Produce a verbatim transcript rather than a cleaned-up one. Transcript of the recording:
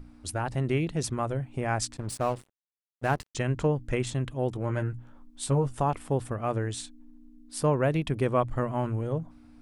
Was that indeed his mother, he asked himself, that gentle, patient old woman, so thoughtful for others, so ready to give up her own will?